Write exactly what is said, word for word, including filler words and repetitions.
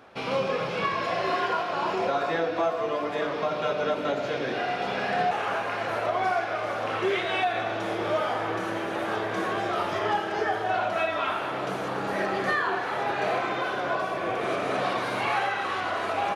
Daniel patru, România în partea dreaptă a scenei.